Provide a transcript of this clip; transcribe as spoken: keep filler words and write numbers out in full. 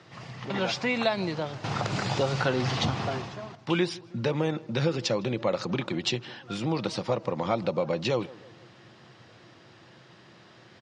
لښتې لاندې دغه دغه کړی دي. پولیس د مین د هغه چاودنې په اړه خبرې کوي چې زموږ د سفر پر مهال د بابا جاو